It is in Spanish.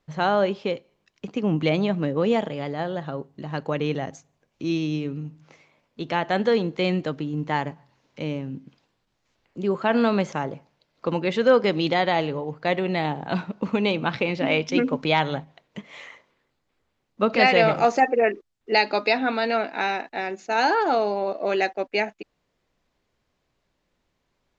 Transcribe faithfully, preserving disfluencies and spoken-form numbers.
Sábado dije, este cumpleaños me voy a regalar las, au- las acuarelas. Y, y cada tanto intento pintar. Eh, dibujar no me sale. Como que yo tengo que mirar algo, buscar una, una imagen ya hecha y copiarla. ¿Vos qué Claro, o haces? sea, pero ¿la copias a mano a- alzada o, o la copias tipo